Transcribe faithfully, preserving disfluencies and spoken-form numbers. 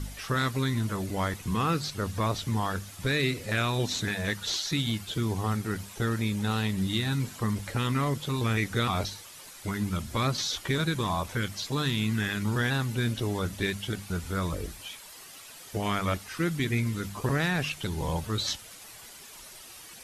traveling in a white Mazda bus marked B L six C two hundred thirty-nine yen from Kano to Lagos, when the bus skidded off its lane and rammed into a ditch at the village, while attributing the crash to overspeed.